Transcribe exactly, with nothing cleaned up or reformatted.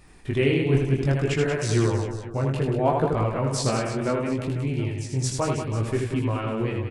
Today, with the temperature at zero, one can walk about outside without inconvenience in spite of a fifty mile wind.